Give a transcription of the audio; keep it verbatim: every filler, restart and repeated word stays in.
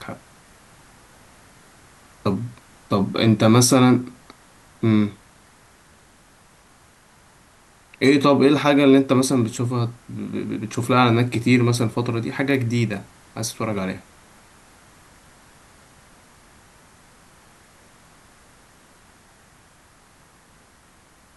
طب طب انت مثلا. مم. ايه طب ايه الحاجة اللي انت مثلا بتشوفها ب- ب- بتشوف لها اعلانات كتير مثلا الفترة دي، حاجة جديدة عايز تتفرج عليها؟